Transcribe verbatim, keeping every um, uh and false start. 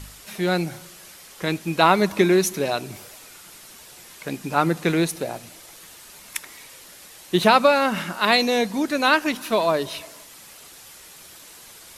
führen, könnten damit gelöst werden. Könnten damit gelöst werden. Ich habe eine gute Nachricht für euch.